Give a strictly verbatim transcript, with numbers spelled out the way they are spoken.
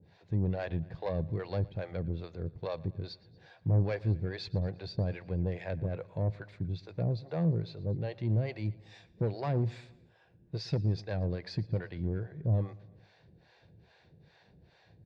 the United Club. We're lifetime members of their club because my wife is very smart and decided when they had that offered for just one thousand dollars in like nineteen ninety for life, the something is now like six hundred dollars a year. Um,